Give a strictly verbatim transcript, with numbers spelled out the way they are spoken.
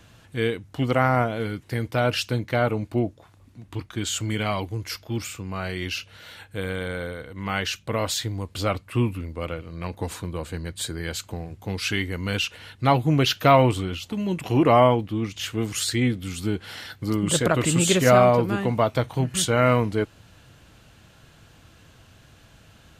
poderá tentar estancar um pouco, porque assumirá algum discurso mais, uh, mais próximo, apesar de tudo, embora não confunda, obviamente, o C D S com, com o Chega, mas em algumas causas do mundo rural, dos desfavorecidos, de, do da setor social, do combate à corrupção, uhum. de